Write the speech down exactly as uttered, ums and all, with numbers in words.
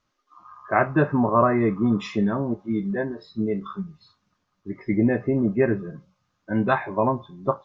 Tɛedda tmeɣra-agi n ccna i t-yellan ass-nni n lexmis, deg tegnatin igerrzen, anda ḥeḍrent ddeqs n yimawlan.